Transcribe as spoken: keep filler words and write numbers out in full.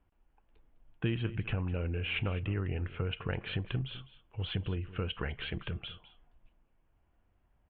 These have become known as Schneiderian first-rank symptoms, or simply first-rank symptoms.